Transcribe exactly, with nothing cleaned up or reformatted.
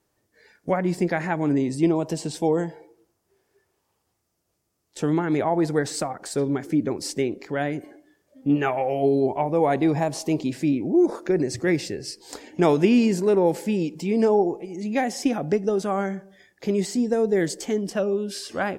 Why do you think I have one of these? Do you know what this is for? To remind me, always wear socks so my feet don't stink, right? No, although I do have stinky feet. Woo, goodness gracious. No, these little feet, do you know, you guys see how big those are? Can you see though, there's ten toes, right?